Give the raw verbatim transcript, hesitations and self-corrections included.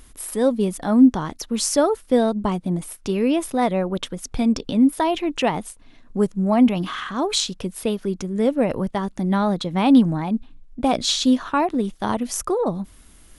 Sylvia's own thoughts were so filled by the mysterious letter which was pinned inside her dress, with wondering how she could safely deliver it without the knowledge of anyone, that she hardly thought of school.